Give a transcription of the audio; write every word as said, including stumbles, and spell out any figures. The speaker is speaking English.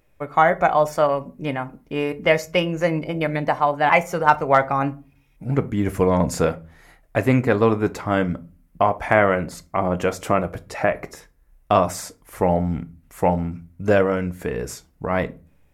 work hard, but also, you know, you, there's things in, in your mental health that I still have to work on. What a beautiful answer. I think a lot of the time our parents are just trying to protect us from from their own fears, right?